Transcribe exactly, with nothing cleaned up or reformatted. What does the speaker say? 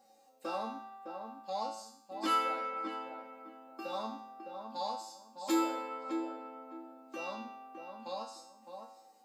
thumb, thumb, pause, pause, strike, thumb, thumb, pause, pause, strike, thumb, thumb, pause, pause.